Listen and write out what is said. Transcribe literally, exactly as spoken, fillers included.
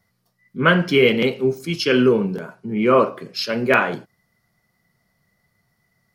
Mantiene uffici a Londra, New York, Shanghai.